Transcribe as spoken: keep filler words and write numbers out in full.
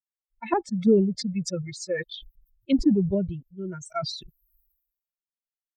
I had to do a little bit of research into the body known as A S U.